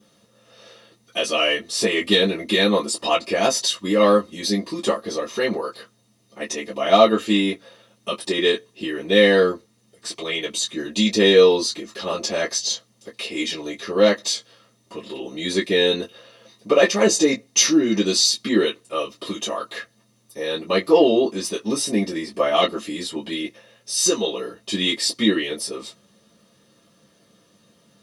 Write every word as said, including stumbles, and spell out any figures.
As I say again and again on this podcast, we are using Plutarch as our framework. I take a biography, update it here and there, explain obscure details, give context, occasionally correct, put a little music in, but I try to stay true to the spirit of Plutarch. And my goal is that listening to these biographies will be similar to the experience of